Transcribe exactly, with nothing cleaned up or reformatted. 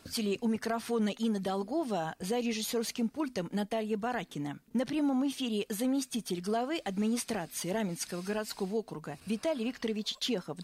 У микрофона Инна Долгова, за режиссерским пультом Наталья Баракина. На прямом эфире заместитель главы администрации Раменского городского округа Виталий Викторович Чехов.